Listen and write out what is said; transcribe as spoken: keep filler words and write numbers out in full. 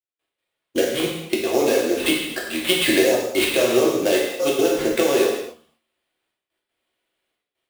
La vie relève le physique du titulaire et Sherlock n'avait pas besoin de cet auréole.